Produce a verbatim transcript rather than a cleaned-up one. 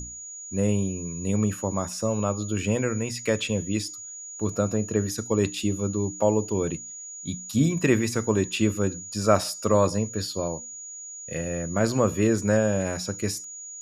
nem nenhuma informação, nada do gênero, nem sequer tinha visto, portanto, a entrevista coletiva do Paulo Autuori. E que entrevista coletiva desastrosa, hein, pessoal? É, mais uma vez, né, essa questão